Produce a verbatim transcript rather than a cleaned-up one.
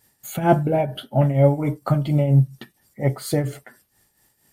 Fab Labs on every continent except